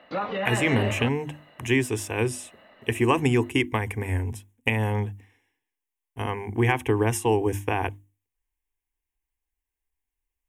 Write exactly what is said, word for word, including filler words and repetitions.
As you mentioned, Jesus says, if you love me, you'll keep my commands. And um, we have to wrestle with that